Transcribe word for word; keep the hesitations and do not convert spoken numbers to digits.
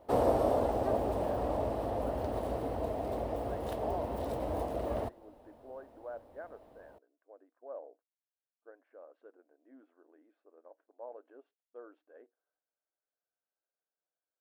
Afghanistan in twenty twelve. Crenshaw said in a news release that an ophthalmologist Thursday